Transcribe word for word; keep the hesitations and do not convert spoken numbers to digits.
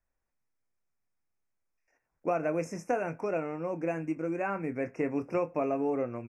Guarda, quest'estate ancora non ho grandi programmi perché purtroppo al lavoro non